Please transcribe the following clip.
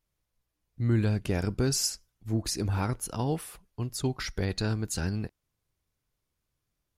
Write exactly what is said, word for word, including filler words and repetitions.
Müller-Gerbes wuchs im Harz auf und zog später mit seinen